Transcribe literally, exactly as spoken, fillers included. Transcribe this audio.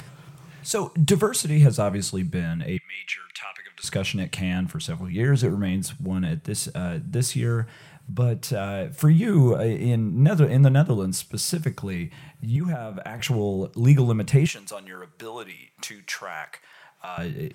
So diversity has obviously been a major topic of discussion at Cannes for several years. It remains one at this uh, this year. But uh, for you, uh, in Nether- in the Netherlands specifically, you have actual legal limitations on your ability to track uh,